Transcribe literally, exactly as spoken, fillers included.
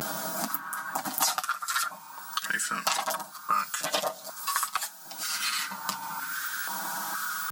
Take that back.